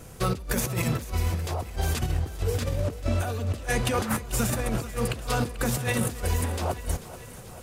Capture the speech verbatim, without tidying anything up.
nunca sente. Ela quer que eu se sente o que ela nunca sente.